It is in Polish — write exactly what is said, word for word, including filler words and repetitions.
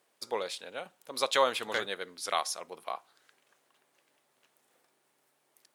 Bezboleśnie, nie? Tam zaciąłem się może, okay. nie wiem, z raz albo dwa.